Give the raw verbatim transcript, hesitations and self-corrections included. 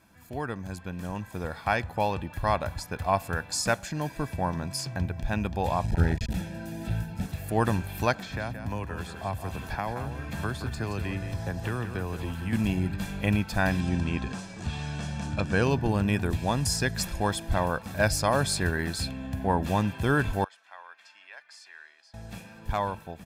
Fordham has been known for their high-quality products that offer exceptional performance and dependable operation. Fordham flex shaft motors offer the power, versatility, and durability you need anytime you need it. Available in either one sixth horsepower S R series or one third horsepower T X series, powerful